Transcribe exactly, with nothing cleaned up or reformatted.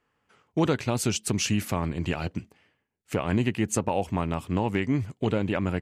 Oder klassisch zum Skifahren in die Alpen. Für einige geht's aber auch mal nach Norwegen oder in die Amerikanische